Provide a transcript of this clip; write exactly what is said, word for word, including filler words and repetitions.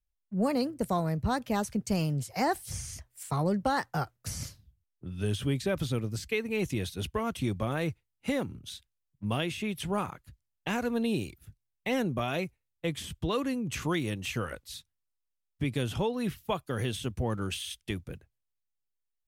Warning, the following podcast contains F's followed by Ucks. This week's episode of The Scathing Atheist is brought to you by Hymns, My Sheets Rock, Adam and Eve, and by Exploding Tree Insurance. Because holy fuck are his supporters stupid.